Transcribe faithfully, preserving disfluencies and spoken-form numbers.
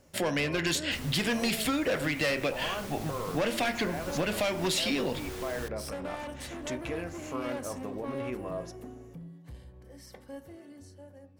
for me, and they're just giving me food every day. But what if I could? What if I was healed? Fired up enough to get in front of the woman he loves.